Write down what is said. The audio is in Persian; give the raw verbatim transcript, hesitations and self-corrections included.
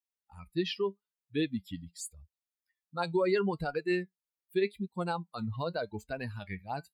ارتش رو به ویکیلیکس داد. مگوایر معتقده فکر میکنم آنها در گفتن حقیقت